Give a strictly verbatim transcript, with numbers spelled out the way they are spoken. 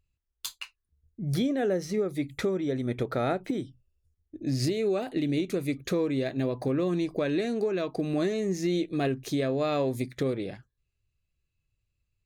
Jina la ziwa Victoria limetoka wapi? Ziwa limeitwa Victoria na wakoloni kwa lengo la kumwenzi malkia wao Victoria.